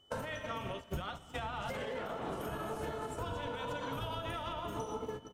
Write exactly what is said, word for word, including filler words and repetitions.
Te damos gracias.